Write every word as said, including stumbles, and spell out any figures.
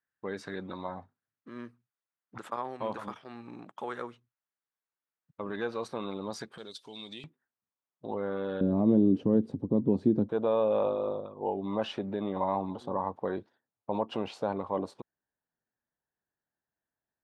كويسة جدًا معاهم. إمم. دفاعهم آه طب دفاعهم قوي أوي. فابريجاز أصلًا اللي ماسك فرقة كومو دي، وعامل شوية صفقات بسيطة كده وممشّي الدنيا معاهم بصراحة كويس، فماتش مش سهل خالص.